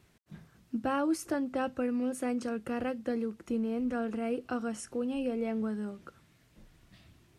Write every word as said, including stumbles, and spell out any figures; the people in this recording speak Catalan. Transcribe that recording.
Va ostentar per molts anys el càrrec de lloctinent del rei a Gascunya i a Llenguadoc.